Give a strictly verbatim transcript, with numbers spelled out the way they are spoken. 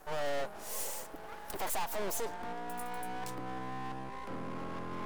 euh, faire ça à fond aussi.